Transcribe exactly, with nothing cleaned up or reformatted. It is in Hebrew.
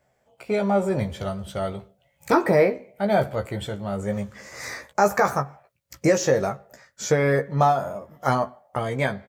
כי המאזינים שלנו שאלו. אוקיי. אני אוהב פרקים של מאזינים. אז ככה, יש שאלה, שמה, העניין,